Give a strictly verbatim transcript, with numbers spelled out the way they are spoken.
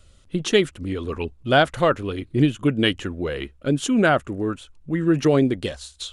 He chaffed me a little, laughed heartily in his good-natured way, and soon afterwards we rejoined the guests.